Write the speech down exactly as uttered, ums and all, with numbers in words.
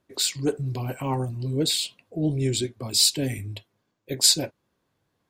Written by Aaron Lewis, all music by Staind, except